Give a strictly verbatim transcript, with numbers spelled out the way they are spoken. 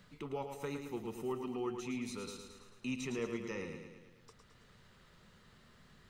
to walk faithful before the Lord Jesus each and every day.